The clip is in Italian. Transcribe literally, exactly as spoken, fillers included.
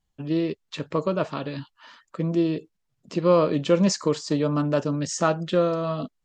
lì c'è poco da fare. Quindi, tipo, i giorni scorsi gli ho mandato un messaggio